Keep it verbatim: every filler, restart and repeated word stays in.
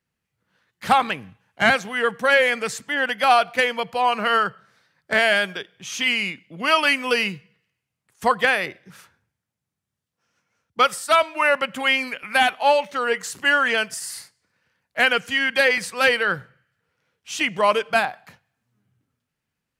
coming. As we were praying, the Spirit of God came upon her, and she willingly forgave. But somewhere between that altar experience and a few days later, she brought it back.